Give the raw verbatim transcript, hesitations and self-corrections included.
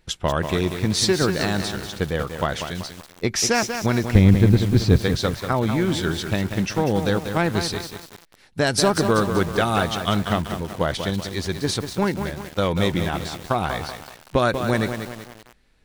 Gaspar gave considered answers to their questions, except when it came to the specifics of how users can control their privacy. That Zuckerberg would dodge uncomfortable questions is a disappointment, though maybe not a surprise. But when it